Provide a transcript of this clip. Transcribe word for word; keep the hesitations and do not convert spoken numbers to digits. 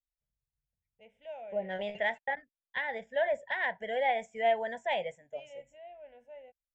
De Bueno, Flores. mientras tanto... Ah, de Flores. Ah, pero era de Ciudad de Buenos Aires Sí, de entonces. Ciudad de Buenos Aires.